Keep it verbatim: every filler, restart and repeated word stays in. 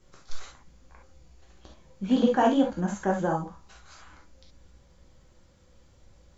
великолепно сказал